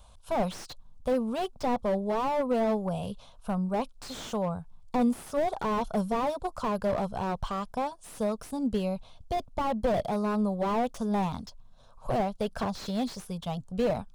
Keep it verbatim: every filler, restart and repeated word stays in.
First, they rigged up a wire railway from wreck to shore and slid off a valuable cargo of alpaca, silks, and beer bit by bit along the wire to land, where they conscientiously drank the beer.